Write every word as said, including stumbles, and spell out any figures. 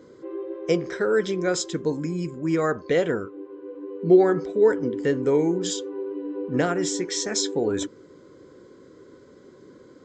encouraging us to believe we are better, more important than those not as successful as we.